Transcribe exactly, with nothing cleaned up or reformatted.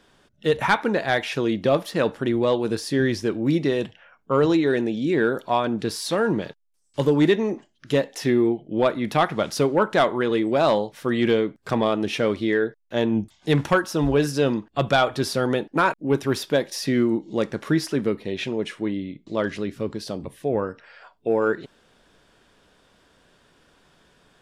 It happened to actually dovetail pretty well with a series that we did earlier in the year on discernment, although we didn't get to what you talked about. So it worked out really well for you to come on the show here and impart some wisdom about discernment, not with respect to like the priestly vocation, which we largely focused on before, or